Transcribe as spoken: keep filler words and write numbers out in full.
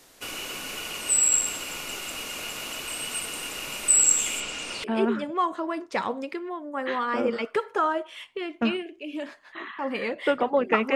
Ý Ờ. những môn không quan trọng, những cái môn ngoài ngoài thì lại cúp thôi, chứ Ờ. chứ, kiểu, hông hiểu, Tôi có một cái cái